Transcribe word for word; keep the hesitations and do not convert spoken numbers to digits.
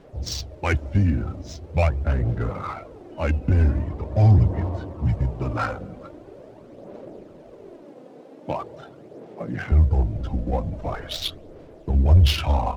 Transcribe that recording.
My fears, my anger, I buried all of it within the land. But I held on to one vice, the one charm